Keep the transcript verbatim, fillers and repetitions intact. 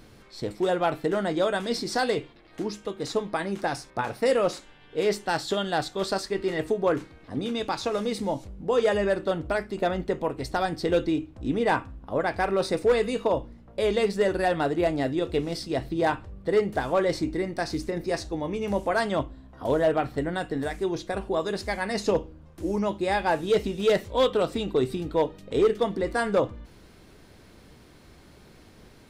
Se fue al Barcelona y ahora Messi sale. Justo que son panitas. Parceros, estas son las cosas que tiene el fútbol. A mí me pasó lo mismo. Voy al Everton prácticamente porque estaba Ancelotti. Y mira, ahora Carlos se fue, dijo. El ex del Real Madrid añadió que Messi hacía treinta goles y treinta asistencias como mínimo por año. Ahora el Barcelona tendrá que buscar jugadores que hagan eso. Uno que haga diez y diez, otro cinco y cinco e ir completando.